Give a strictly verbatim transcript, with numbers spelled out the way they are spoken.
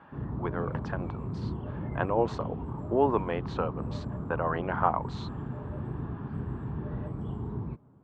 with her attendants, and also all the maidservants that are in the house.